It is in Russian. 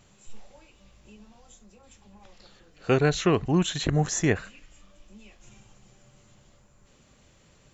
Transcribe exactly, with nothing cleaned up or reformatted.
хорошо лучше чем у всех